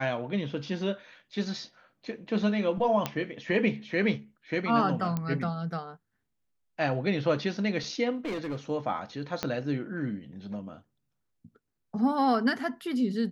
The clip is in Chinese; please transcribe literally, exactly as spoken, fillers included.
哎呀，我跟你说，其实其实就就是那个旺旺雪饼，雪饼雪饼雪饼能哦，懂吗？懂了，懂雪饼。了，懂了。哎，我跟你说，其实那个鲜贝这个说法，其实它是来自于日语，你知道吗？哦，那它具体是